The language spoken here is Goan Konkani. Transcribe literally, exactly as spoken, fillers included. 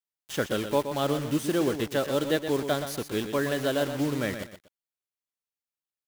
शटलकॉक मारून दुसरे वटेच्या अर्द्या कोर्टांत सकयल पडलें जाल्यार गूण मेळटा.